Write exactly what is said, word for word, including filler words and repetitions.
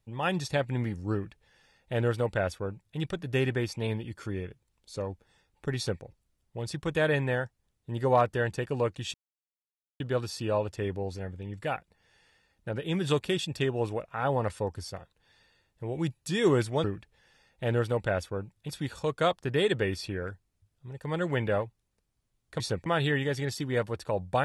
Mine just happened to be root, and there's no password, and you put the database name that you created. So pretty simple. Once you put that in there, and you go out there and take a look, you should be able to see all the tables and everything you've got. Now the image location table is what I want to focus on. And what we do is one root, and there's no password. Once we hook up the database here, I'm going to come under Window. Come simple. Come out here, you guys are going to see we have what's called binary.